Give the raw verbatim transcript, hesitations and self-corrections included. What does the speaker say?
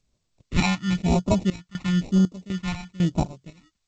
Para la ciudad prefiere pasar cinco o seis horas en carretera.